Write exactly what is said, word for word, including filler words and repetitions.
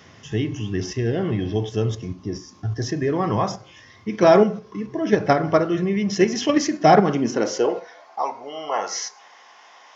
os feitos desse ano e os outros anos que, que antecederam a nós, e claro, e projetaram para dois mil e vinte e seis e solicitaram à administração algumas